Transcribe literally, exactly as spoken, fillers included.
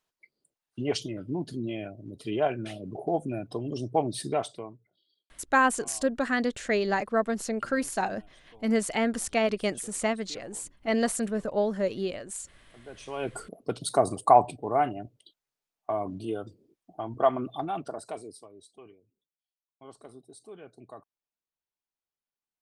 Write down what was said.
внешнее, внутреннее, материальное, духовное, то нужно помнить всегда, что Spaz stood behind a tree like Robinson Crusoe in his ambuscade against the savages and listened with all her ears. когда человек, об этом сказано в Калки Пуране, а, где а, Браман Ананта рассказывает свою историю. Он рассказывает историю о том, как